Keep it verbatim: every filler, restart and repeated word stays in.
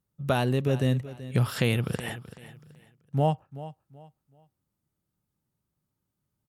بله بدن یا خیر بدن. ما